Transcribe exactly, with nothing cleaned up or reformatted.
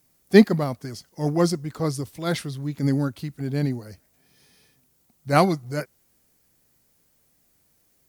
Think about this. Or was it because the flesh was weak and they weren't keeping it anyway? That was that.